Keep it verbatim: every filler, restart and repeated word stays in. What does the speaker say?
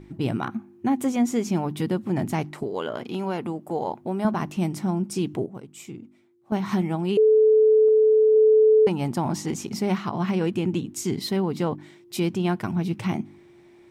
变嘛。那这件事情我绝对不能再拖了，因为如果我没有把填充剂补回去，会很容易更严重的事情。所以好，我还有一点理智，所以我就决定要赶快去看